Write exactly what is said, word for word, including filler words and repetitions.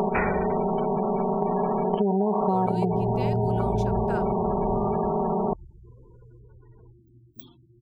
कोणूय कितेंय उलोवंक शकता.